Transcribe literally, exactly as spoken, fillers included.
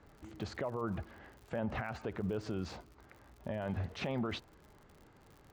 discovered fantastic abysses and chambers